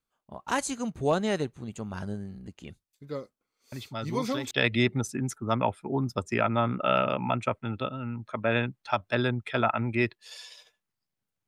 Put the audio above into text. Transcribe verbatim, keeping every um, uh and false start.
어, a직은 보완해야 될 부분이 좀 많은 느낌. 그러니까 Gar nicht mal so 이번 상황 schlechte Ergebnisse insgesamt auch für uns, was die anderen, äh, Mannschaften in der im Kabellen Tabellenkeller angeht.